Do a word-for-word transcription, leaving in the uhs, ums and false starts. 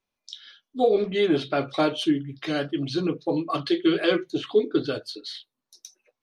Worum geht es bei Freizügigkeit im Sinne von Artikel elf des Grundgesetzes?